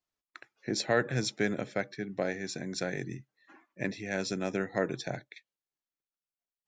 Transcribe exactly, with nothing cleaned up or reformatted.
His heart has been affected by his anxiety, and he has another heart attack.